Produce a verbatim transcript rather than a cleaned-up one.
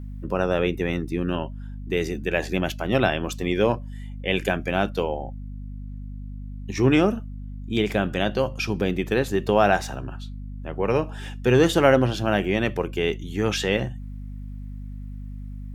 temporada veinte veintiuno de, de la esgrima española. Hemos tenido el campeonato junior y el campeonato sub veintitrés de todas las armas, ¿de acuerdo? Pero de eso lo haremos la semana que viene, porque yo sé